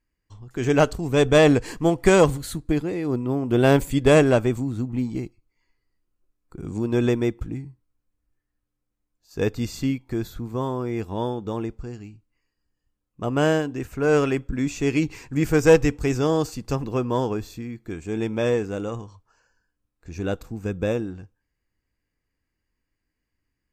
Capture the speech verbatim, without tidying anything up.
Que je la trouvais belle, mon cœur vous soupirez, au nom de l'infidèle avez-vous oublié que vous ne l'aimez plus. C'est ici que souvent, errant dans les prairies, ma main des fleurs les plus chéries lui faisait des présents si tendrement reçus que je l'aimais alors, que je la trouvais belle,